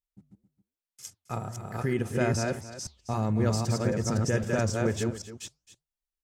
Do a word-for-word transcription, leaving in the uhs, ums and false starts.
uh, Creative Fest. Um, we also talked about It's Not Dead Fest, which